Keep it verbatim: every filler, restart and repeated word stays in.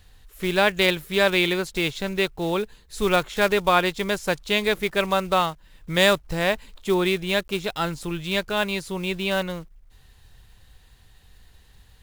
Philadelphia railway station दे कोल सुरक्षा दे बारे च में सच्चैं गै फिकरमंद आं। में उत्थै चोरी दियां किश अनसुलझियां क्हानियां सुनी दियां न।